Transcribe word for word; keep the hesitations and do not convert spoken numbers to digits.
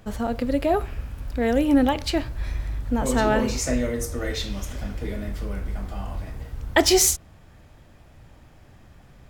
I thought I'd give it a go, really, in a lecture. And that's what how you, I... What would you say your inspiration was to kind of put your name forward and become part of it? I just...